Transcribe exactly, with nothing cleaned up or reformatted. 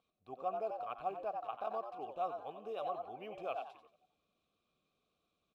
দোকানদার কাঁঠালটা কাটা মাত্র ওটার গন্ধে আমার বমি উঠে আসছিল।